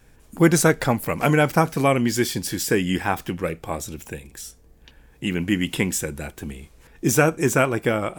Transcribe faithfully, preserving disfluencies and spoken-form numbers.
Where does that come from? I mean, I've talked to a lot of musicians who say you have to write positive things. Even B B King said that to me. Is that is that like a